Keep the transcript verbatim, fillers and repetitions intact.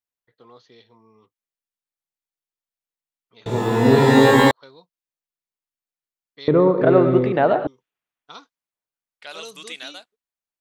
Exacto, ¿no? Sí, es un es un juego, pero, ¿Call of Duty nada? em ¿ah? ¿Call of Duty nada?